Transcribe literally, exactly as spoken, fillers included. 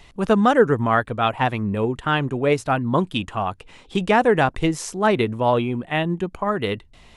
With a muttered remark about having no time to waste on monkey talk, he gathered up his slighted volume and departed.